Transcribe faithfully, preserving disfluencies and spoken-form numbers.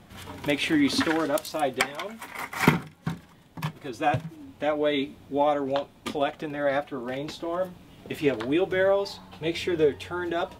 Make sure you store it upside down, because that, that way water won't collect in there after a rainstorm. If you have wheelbarrows, make sure they're turned up